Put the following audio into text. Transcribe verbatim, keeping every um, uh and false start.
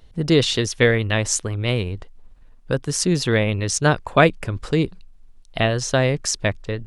The dish is very nicely made, but the suzerain is not quite complete, as I expected.